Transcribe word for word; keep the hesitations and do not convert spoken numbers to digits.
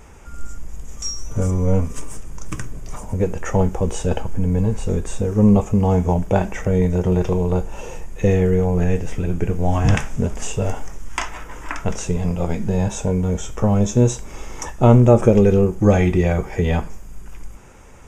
So um, I'll get the tripod set up in a minute. So it's uh, running off a nine volt battery. There's a little uh, aerial there, just a little bit of wire. That's uh, that's the end of it there, so no surprises. And I've got a little radio here.